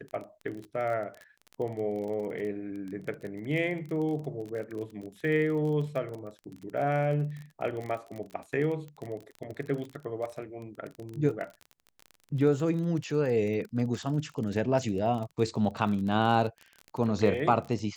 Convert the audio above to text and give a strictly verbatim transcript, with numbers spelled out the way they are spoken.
te, te gusta como el entretenimiento, como ver los museos, algo más cultural, algo más como paseos, como, como que te gusta cuando vas a algún, algún yo, lugar. Yo soy mucho de, me gusta mucho conocer la ciudad, pues como caminar, conocer okay. partes